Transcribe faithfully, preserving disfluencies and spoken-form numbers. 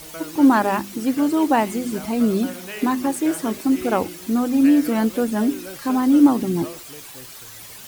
सुकुमारआ जिगुजौ बाजि जिथाइनि माखासे सावथुनफोराव नलिनी जयन्तजों खामानि मावदोंमोन।